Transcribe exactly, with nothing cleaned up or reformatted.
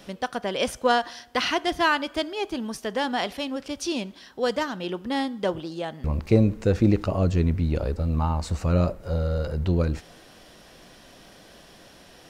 منطقة الإسكوا تحدث عن التنمية المستدامة ألفين وثلاثين ودعم لبنان دوليا. كانت في لقاءات جانبية أيضا مع سفراء الدول.